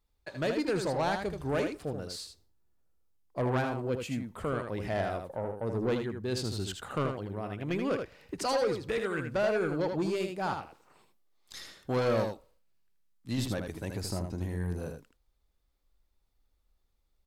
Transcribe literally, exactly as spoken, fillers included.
maybe there's a lack of gratefulness around what you currently have or, or the way your business is currently running. I mean, look, it's always bigger and better than what we ain't got. Well, you just made me think of something here that